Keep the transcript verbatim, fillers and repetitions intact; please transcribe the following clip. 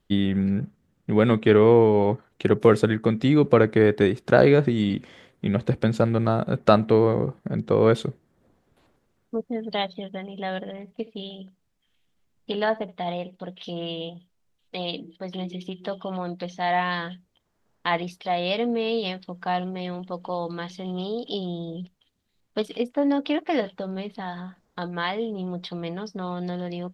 Y, mm, y bueno, quiero, quiero poder salir contigo para que te distraigas y, y no estés pensando nada, tanto en todo eso. Muchas gracias, Dani. La verdad es que sí, sí lo aceptaré porque eh, pues necesito como empezar a, a distraerme y a enfocarme un poco más en mí y pues esto no quiero que lo tomes a, a mal, ni mucho menos, no, no lo digo